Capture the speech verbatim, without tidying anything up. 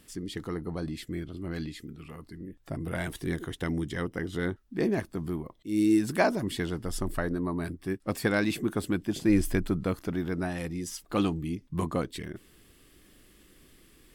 Z tym się kolegowaliśmy i rozmawialiśmy dużo o tym. Tam brałem w tym jakoś tam udział, także wiem jak to było. I zgadzam się, że to są fajne momenty. Otwieraliśmy Kosmetyczny Instytut dr Irena Eris w Kolumbii, w Bogocie.